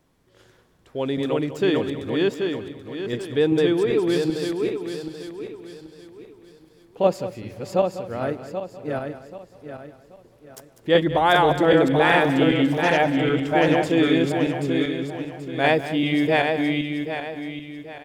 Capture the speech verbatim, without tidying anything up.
twenty twenty-two. It's been two weeks. Plus a few. Right? Yeah. If you have your Bible, turn to Matthew chapter twenty-two. Matthew chapter